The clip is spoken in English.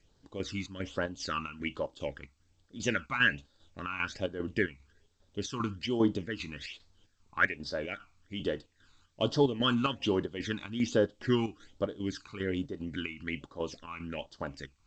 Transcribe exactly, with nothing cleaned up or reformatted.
because he's my friend's son and we got talking. He's in a band, and I asked how they were doing. They're sort of Joy Division-ish. I didn't say that. He did. I told him I love Joy Division, and he said, cool, but it was clear he didn't believe me because I'm not twenty.